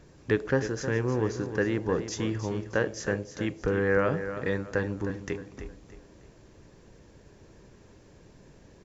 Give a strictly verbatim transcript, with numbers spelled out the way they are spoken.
The class assignment was to study about Chee Hong Tat, Shanti Pereira and Tan Boon Teik.